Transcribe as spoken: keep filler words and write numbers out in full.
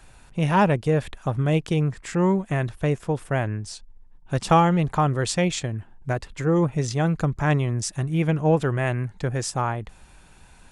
He had a gift of making true and faithful friends, a charm in conversation that drew his young companions and even older men to his side.